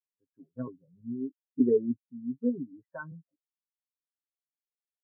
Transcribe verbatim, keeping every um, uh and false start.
主要原因即为脾胃伤骨。